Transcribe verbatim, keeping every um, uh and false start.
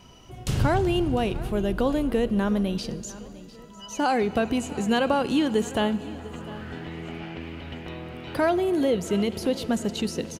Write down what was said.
Carleen White for the Golden Good nominations. Sorry puppies, it's not about you this time. Carleen lives in Ipswich, Massachusetts.